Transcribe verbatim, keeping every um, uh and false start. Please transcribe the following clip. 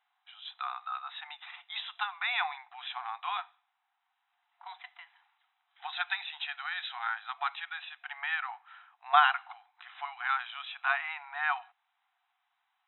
Da, da, da C M I. Isso também é um impulsionador? Com certeza. Você tem sentido isso, Regis, a partir desse primeiro marco, que foi o reajuste da Enel?